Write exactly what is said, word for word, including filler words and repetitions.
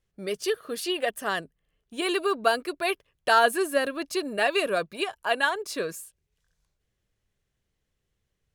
مےٚ چھےٚ خوشی گژھان ییٚلہ بہٕ بنٛکہٕ پیٹھٕ تازٕ ضربہ چہ نوِ رۄپیہ انان چھُس۔